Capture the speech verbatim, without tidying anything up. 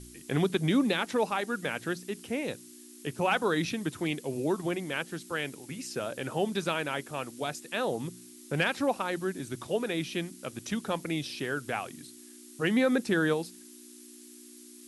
And with the new Natural Hybrid mattress, it can. A collaboration between award-winning mattress brand Leesa and home design icon West Elm, the Natural Hybrid is the culmination of the two companies' shared values: premium materials,